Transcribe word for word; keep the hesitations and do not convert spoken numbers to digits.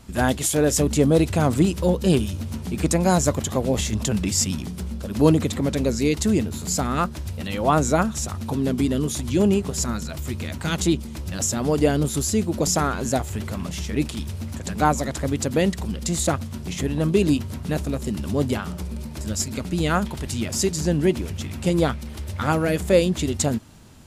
Idhaa ya Kiswahili ya Sauti ya Amerika V O A ikitangaza kutoka Washington D C. Karibuni katika matangazo yetu ya nusu saa yanayoanza saa kumi na mbili na nusu jioni kwa saa za Afrika ya Kati na saa moja na nusu usiku kwa saa za Afrika Mashariki. Tunatangaza katika mita band kumi na tisa, ishirini na mbili na thelathini na moja. Tunasikika pia kupitia Citizen Radio nchini Kenya, R F A nchini Tanzania.